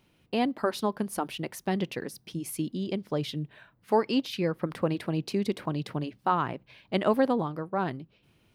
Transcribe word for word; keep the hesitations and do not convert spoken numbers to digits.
and personal consumption expenditures, P C E inflation, for each year from twenty twenty-two to twenty twenty-five and over the longer run.